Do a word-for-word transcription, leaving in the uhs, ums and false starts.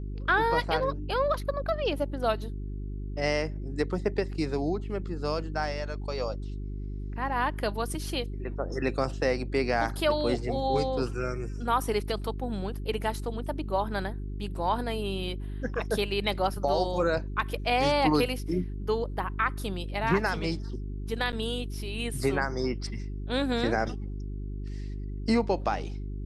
Ah, eu, não, eu acho que eu nunca vi esse episódio. É, depois você pesquisa, o último episódio da Era Coyote. Caraca, vou assistir. Ele, ele consegue pegar Porque depois o, de o... muitos anos. Nossa, ele tentou por muito. Ele gastou muita bigorna, né? Bigorna e aquele negócio do. Pólvora. Aque... É, aqueles do da Acme. Era Dinamite. Acme. Dinamite, isso. Dinamite. Uhum. Dinamite. E o Popeye?